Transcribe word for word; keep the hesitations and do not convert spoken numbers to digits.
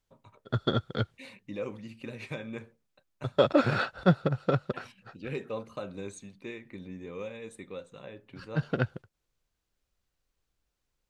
Il a oublié qu'il a eu un œuf. Tu vois, il est en train de l'insulter, que lui dit ouais, c'est quoi ça et tout ça.